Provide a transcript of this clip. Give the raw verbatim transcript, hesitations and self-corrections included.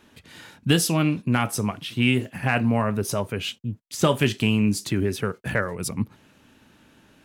This one, not so much. He had more of the selfish, selfish gains to his her- heroism.